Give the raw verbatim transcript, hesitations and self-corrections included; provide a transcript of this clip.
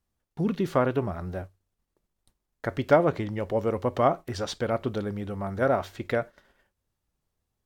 pur di fare domande. Capitava che il mio povero papà, esasperato dalle mie domande a raffica,